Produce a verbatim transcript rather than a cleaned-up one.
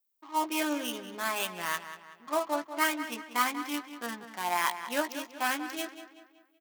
ごびょういんまえがごごさんじさんじゅっぷんからよじさんじゅっぷん